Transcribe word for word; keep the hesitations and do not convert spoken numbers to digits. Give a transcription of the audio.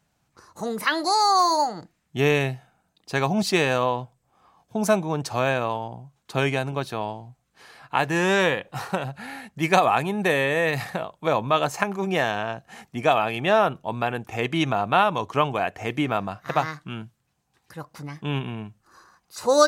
홍상궁! 예, 제가 홍씨예요. 홍상궁은 저예요. 저 얘기하는 거죠. 아들, 네가 왕인데 왜 엄마가 상궁이야? 네가 왕이면 엄마는 데뷔마마 뭐 그런 거야. 데뷔마마. 해봐. 아, 음. 그렇구나. 음, 음. 소